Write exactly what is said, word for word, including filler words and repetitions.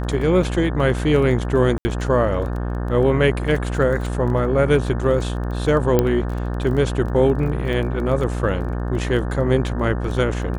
To illustrate my feelings during this trial, I will make extracts from my letters addressed severally to Mister Bowden and another friend, which have come into my possession.